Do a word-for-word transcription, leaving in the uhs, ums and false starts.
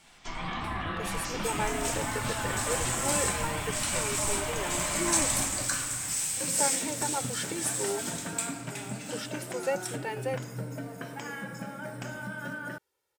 Das ist mittlerweile, das ist wohl ein bisschen von dir. Ich sage, hey, sag mal, wo stehst du? Wo stehst du selbst mit deinen Sätzen?